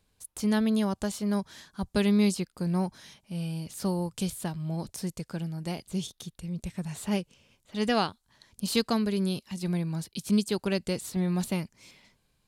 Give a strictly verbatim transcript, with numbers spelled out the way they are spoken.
ちなみに私の Apple Music の、えー、総決算もついてくるので、ぜひ聞いてみてください。それではにしゅうかんぶりに始まります。いちにち遅れてすみません。